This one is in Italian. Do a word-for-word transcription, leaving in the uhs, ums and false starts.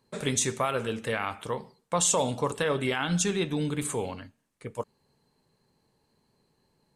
principale del teatro passò un corteo di angeli ed un grifone che portava